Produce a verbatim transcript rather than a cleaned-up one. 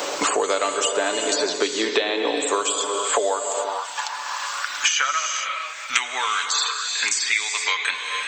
Before that understanding, he says, but you, Daniel, verse four, shut up the words and seal the book.